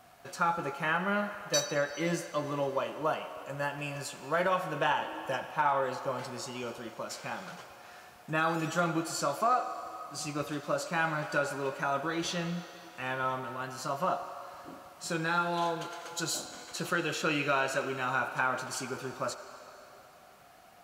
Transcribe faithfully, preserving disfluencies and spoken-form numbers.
the top of the camera that there is a little white light, and that means right off the bat that power is going to the Z Go three Plus camera. Now when the drone boots itself up, the Z Go three Plus camera does a little calibration and um, it lines itself up. So now um, just to further show you guys that we now have power to the Z Go three Plus.